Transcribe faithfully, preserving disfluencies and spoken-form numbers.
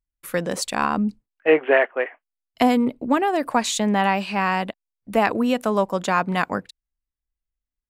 for this job. Exactly. And one other question that I had that we at the Local Job Network